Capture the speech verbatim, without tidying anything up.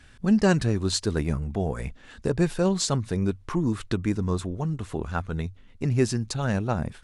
When Dante was still a young boy, there befell something that proved to be the most wonderful happening in his entire life.